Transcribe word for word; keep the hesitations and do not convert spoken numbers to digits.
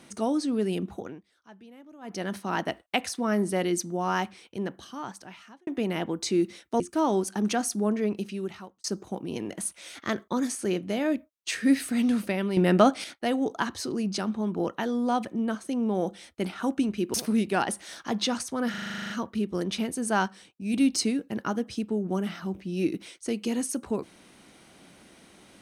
Goals are really important. I've been able to identify that X, Y, and Z is why in the past I haven't been able to follow these goals. I'm just wondering if you would help support me in this. And honestly, if they're a true friend or family member, they will absolutely jump on board. I love nothing more than helping people for you guys. I just want to help people, and chances are you do too, and other people want to help you. So get a support